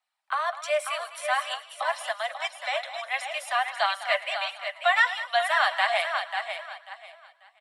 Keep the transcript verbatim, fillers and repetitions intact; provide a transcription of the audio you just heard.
आप जैसे उत्साही और समर्पित पेट ओनर्स के साथ काम करने में बड़ा ही मजा आता है।